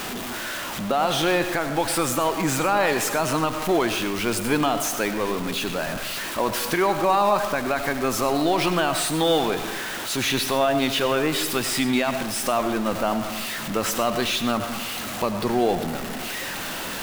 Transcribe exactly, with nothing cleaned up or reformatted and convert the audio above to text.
Даже как Бог создал Израиль, сказано позже, уже с двенадцатой главы мы читаем. А вот в трех главах, тогда, когда заложены основы существования человечества, семья представлена там достаточно подробно.